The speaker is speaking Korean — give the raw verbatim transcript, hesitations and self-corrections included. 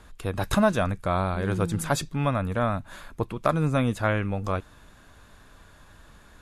이렇게 나타나지 않을까. 예를 들어서 음. 지금 사십 분만 아니라 뭐 또 다른 증상이 잘 뭔가